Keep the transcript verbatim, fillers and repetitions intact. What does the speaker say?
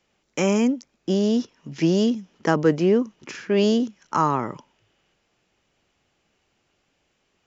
N E V W three R